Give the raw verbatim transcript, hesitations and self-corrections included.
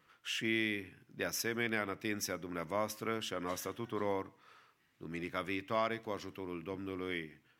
și, de asemenea, în atenția dumneavoastră și a noastră tuturor, duminica viitoare, cu ajutorul Domnului,